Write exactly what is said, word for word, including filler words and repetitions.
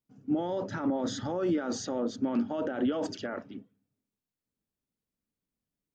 ما تماس‌هایی از سازمان‌ها دریافت کردیم.